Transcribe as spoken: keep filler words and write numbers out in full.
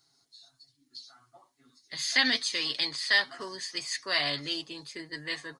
A cemetery encircles the square leading to the River